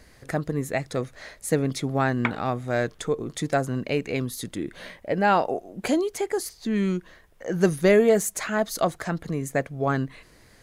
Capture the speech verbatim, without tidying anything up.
The Companies Act of seventy-one of uh, two thousand eight aims to do. Now, can you take us through the various types of companies that one